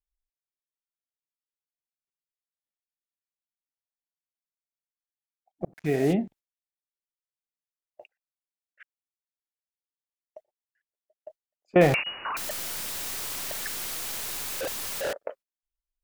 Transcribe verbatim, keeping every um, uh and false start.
Ok. Sì.